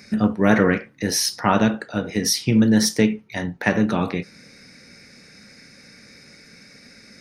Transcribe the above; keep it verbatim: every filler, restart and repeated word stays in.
of rhetoric is product of his humanistic and pedagogic